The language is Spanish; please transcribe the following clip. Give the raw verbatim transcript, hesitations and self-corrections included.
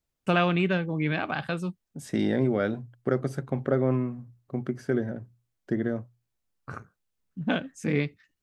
Sala bonita, como que me da paja eso. Sí, a mí igual. Pura cosas compra con, con píxeles, ah, te creo. Sí.